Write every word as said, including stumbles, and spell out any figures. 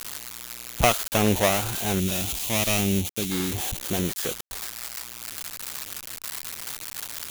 Pak Tanghua and the Hwarang Sagi manuscript.